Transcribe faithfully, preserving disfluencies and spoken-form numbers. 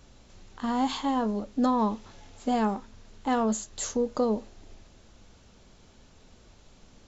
I have nowhere else to go.